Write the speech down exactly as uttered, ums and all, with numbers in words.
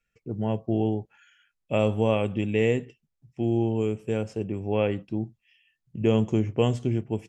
moi pour avoir de l'aide, pour euh, faire ses devoirs et tout. Donc, euh, je pense que je profite